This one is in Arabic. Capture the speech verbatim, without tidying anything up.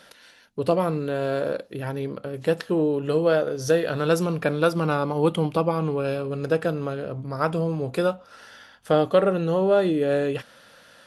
وطبعًا آه، يعني جات له اللي هو إزاي أنا لازمًا كان لازمًا أموّتهم طبعًا، و وإن ده كان م ميعادهم وكده، فقرر إن هو ي